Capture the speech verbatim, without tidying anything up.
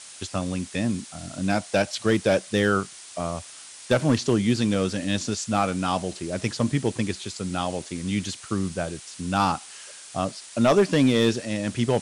just on LinkedIn, uh, and that that's great that they're uh, definitely still using those, and it's just not a novelty. I think some people think it's just a novelty, and you just proved that it's not. Uh, another thing is, and people